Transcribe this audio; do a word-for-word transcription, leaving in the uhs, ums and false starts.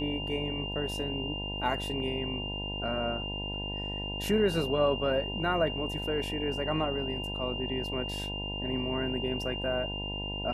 game person, action game, uh, shooters as well, but not like multiplayer shooters. Like I'm not really into Call of Duty as much anymore in the games like that.